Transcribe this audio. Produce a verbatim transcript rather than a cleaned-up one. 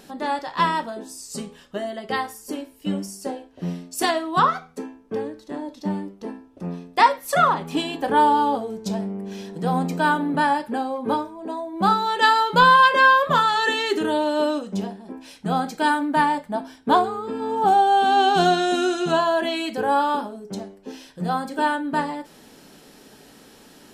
that I ever seen. Well, I guess if you say, say what? That's right, hit the road, Jack. Don't you come back no more, no more, no more, no more. Hit the road, Jack. Don't you come back no more. Hit the road, Jack. Don't you come back.